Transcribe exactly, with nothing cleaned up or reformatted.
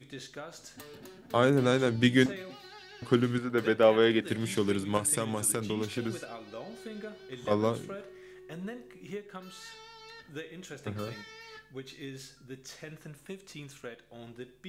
Aynen aynen bir gün kulübümüzü de bedavaya getirmiş oluruz. Mahzen mahzen dolaşırız. Allah. And then here comes the interesting uh-huh. thing, which is the tenth and fifteenth fret on the B.